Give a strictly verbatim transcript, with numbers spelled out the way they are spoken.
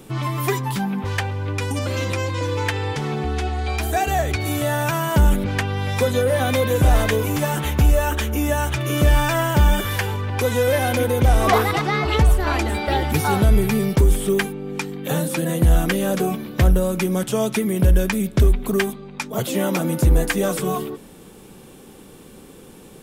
Cause you I know the love, yeah, yeah, yeah, yeah. Cause you I know the love. Listen to me ring koso, and so na me ado. My dog in my truck, me na the beat to crew. Watch your mami timeti aso.